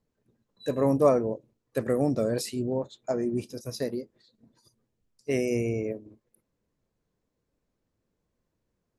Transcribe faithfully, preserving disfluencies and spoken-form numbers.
Te pregunto algo, te pregunto a ver si vos habéis visto esta serie. Eh,